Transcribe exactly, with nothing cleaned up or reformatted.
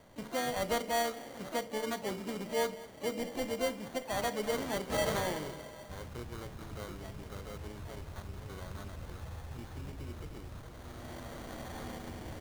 इसका आधार कार्ड, इसका corona positive report वो लिख के दे दो जिससे काला बाजारी हड़ताल ना हो।